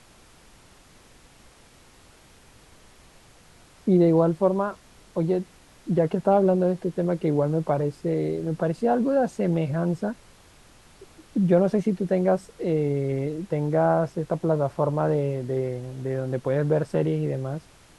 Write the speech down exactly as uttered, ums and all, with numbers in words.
Y de igual forma, oye, ya que estaba hablando de este tema que igual me parece, me parece algo de semejanza, yo no sé si tú tengas, eh, tengas esta plataforma de, de, de donde puedes ver series y demás.